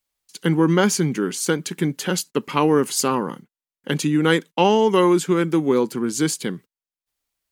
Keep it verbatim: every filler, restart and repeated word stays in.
and were messengers sent to contest the power of Sauron, and to unite all those who had the will to resist him.